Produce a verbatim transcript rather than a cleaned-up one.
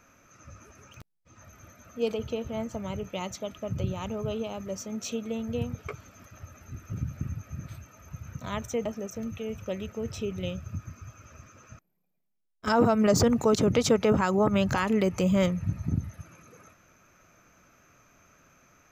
ये देखिए फ्रेंड्स, हमारी प्याज कट कर तैयार हो गई है। अब लहसुन छील लेंगे। आठ से दस लहसुन के कली को छील लें। अब हम लहसुन को छोटे छोटे भागों में काट लेते हैं।